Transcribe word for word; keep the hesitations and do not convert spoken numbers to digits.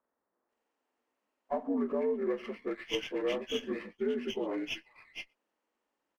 Ha publicado diversos textos sobre artes, filosofía y psicoanálisis.